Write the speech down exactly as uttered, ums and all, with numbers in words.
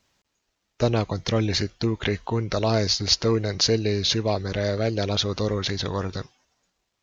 Täna kontrollisid tuukrid Kunda lahes Estonian Celli süvamere väljalasutoru seisukorda.